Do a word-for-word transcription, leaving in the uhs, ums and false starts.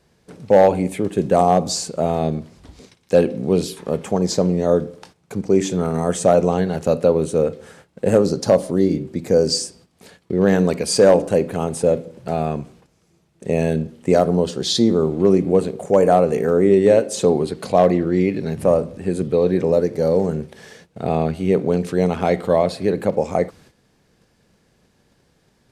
ball he threw to Dobbs um, that was a twenty-some yard completion on our sideline. I thought that was a it was a tough read because we ran like a sail type concept, um, and the outermost receiver really wasn't quite out of the area yet, so it was a cloudy read, and I thought his ability to let it go, and uh, he hit Winfrey on a high cross. He hit a couple high